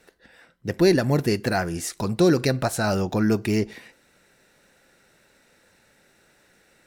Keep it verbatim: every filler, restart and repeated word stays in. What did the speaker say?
Después de la muerte de Travis, con todo lo que han pasado, con lo que